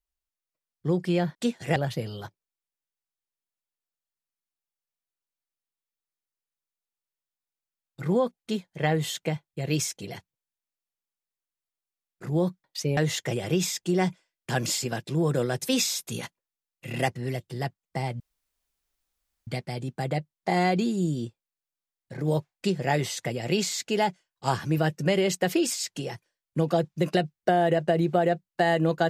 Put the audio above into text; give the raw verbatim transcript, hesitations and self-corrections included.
Lukija Kihrelasella. Ruokki, Räyskä ja Riskilä. Ruokki, Räyskä ja Riskilä tanssivat luodolla twistiä. Räpylät läppää. Däpädipädäppäädii. Ruokki, Räyskä ja Riskilä ahmivat merestä fiskiä. Nokat ne kläppää, däpädipädäppää, nokat